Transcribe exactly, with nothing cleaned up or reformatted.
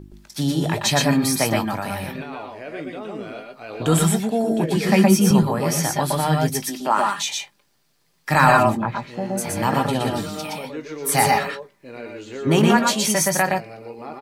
ctí a černým stejnokrojem. Do zvuků utichajícího boje se ozval dětský pláč. Královnu se narodilo dítě, dcera. Nejmladší sestra